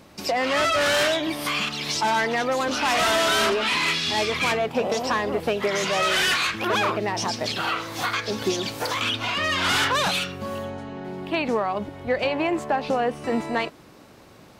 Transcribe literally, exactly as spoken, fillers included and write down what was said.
Our birds are our number one priority, and I just wanted to take this time to thank everybody for making that happen. Thank you. Cage World, your avian specialist since nineteen